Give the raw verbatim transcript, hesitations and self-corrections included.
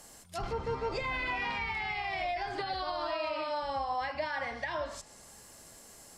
Go, go, go, go. Yay! Let's go. I got him. That was